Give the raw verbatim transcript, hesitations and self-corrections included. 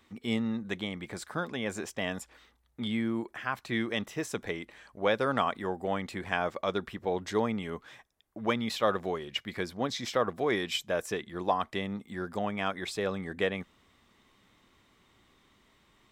in the game, because currently as it stands, you have to anticipate whether or not you're going to have other people join you when you start a voyage, because once you start a voyage, that's it. You're locked in, you're going out, you're sailing, you're getting